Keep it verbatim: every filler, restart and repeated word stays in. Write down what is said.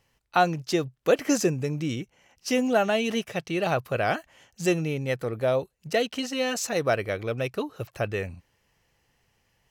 आं जोबोद गोजोनदों दि जों लानाय रैखाथि राहाफोरा जोंनि नेटवर्कआव जायखिजाया साइबार गाग्लोबनायखौ होबथादों।